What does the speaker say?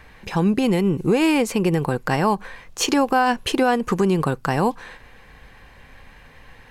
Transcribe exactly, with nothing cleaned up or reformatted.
변비는 왜 생기는 걸까요? 치료가 필요한 부분인 걸까요?